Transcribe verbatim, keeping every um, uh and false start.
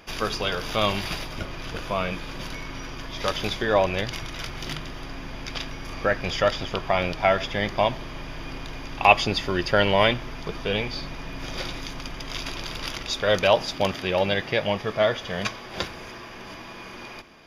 first layer of foam, you'll find instructions for your alternator, correct instructions for priming the power steering pump, options for return line with fittings, spare belts, one for the alternator kit, one for power steering.